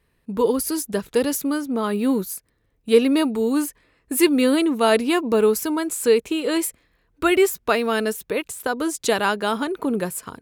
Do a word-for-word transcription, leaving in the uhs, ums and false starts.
بہٕ اوسس دفترس منٛز مایوس ییٚلہ مےٚ بوز ز میٲنۍ واریاہ بھروسہٕ منٛد سٲتھی ٲسۍ بٔڑس پیمانس پیٹھ سبز چراگاہن کن گژھان۔